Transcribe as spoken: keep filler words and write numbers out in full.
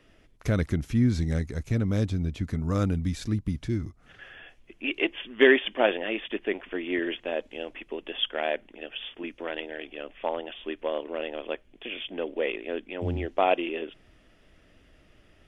kind of confusing. I, I can't imagine that you can run and be sleepy too. It's very surprising. I used to think for years that, you know, people would describe, you know, sleep running or, you know, falling asleep while running. I was like, there's just no way. You know, you know when your body is